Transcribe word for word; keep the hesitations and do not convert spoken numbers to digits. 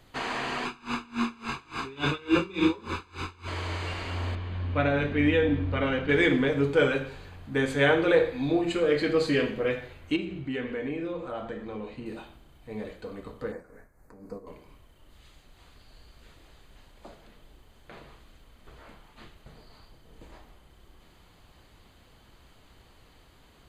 Para, despedir, para despedirme de ustedes, deseándole mucho éxito siempre y bienvenido a la tecnología en electrónicos p r punto com.